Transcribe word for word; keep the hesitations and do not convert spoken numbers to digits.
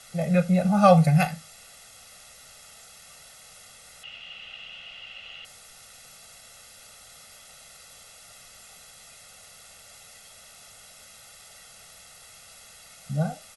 lại được nhận hoa hồng chẳng hạn. Đó.